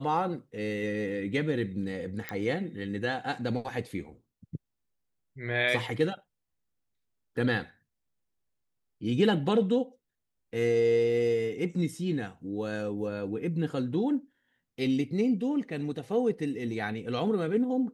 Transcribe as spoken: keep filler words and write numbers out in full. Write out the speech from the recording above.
طبعا آه، جابر ابن ابن حيان، لان ده اقدم واحد فيهم. صح ماشي. كده؟ تمام. يجي لك برضو آه، ابن سينا و... و... وابن خلدون. الاتنين دول كان متفاوت ال... ال- يعني العمر ما بينهم